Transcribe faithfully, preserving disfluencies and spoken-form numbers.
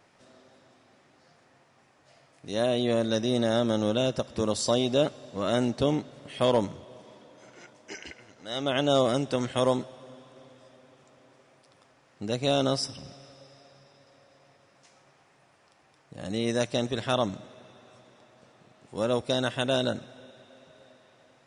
يا أيها الذين آمنوا لا تقتلوا الصيد وأنتم حرم. ما معنى وأنتم حرم؟ عندك يا نصر، يعني إذا كان في الحرم ولو كان حلالا